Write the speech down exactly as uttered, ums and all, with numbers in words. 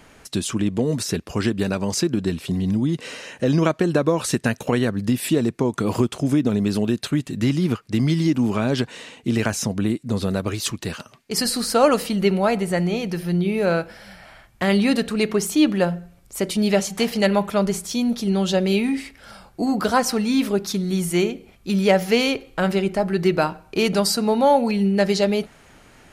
Sous les bombes, c'est le projet bien avancé de Delphine Minouy. Elle nous rappelle d'abord cet incroyable défi à l'époque, retrouver dans les maisons détruites des livres, des milliers d'ouvrages et les rassembler dans un abri souterrain. Et ce sous-sol, au fil des mois et des années, est devenu euh, un lieu de tous les possibles. Cette université finalement clandestine qu'ils n'ont jamais eue, où grâce aux livres qu'ils lisaient, il y avait un véritable débat. Et dans ce moment où ils n'avaient jamais